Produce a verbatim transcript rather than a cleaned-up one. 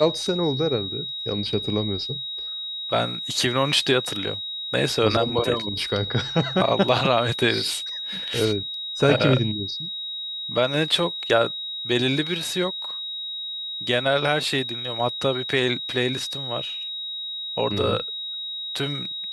altı sene oldu herhalde. Yanlış hatırlamıyorsam. Ben iki bin on üç diye hatırlıyorum. Neyse O zaman önemli bayağı değil. olmuş kanka. Allah rahmet eylesin. Evet. Sen kimi Ee, dinliyorsun? ben en çok ya belirli birisi yok. Genel her şeyi dinliyorum. Hatta bir play- playlistim var. Hı hı. Orada tüm